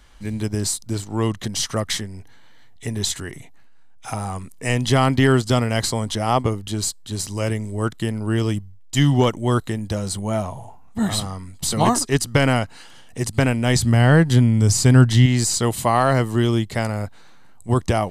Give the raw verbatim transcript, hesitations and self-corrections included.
into this this road construction industry. Um, and John Deere has done an excellent job of just, just letting Wirtgen really do what Wirtgen does well. Um, so Smart. it's it's been a it's been a nice marriage, and the synergies so far have really kind of worked out